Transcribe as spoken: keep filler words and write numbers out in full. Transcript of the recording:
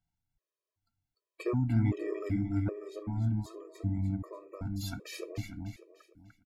Killed immediately when it was moved to the Klondike section.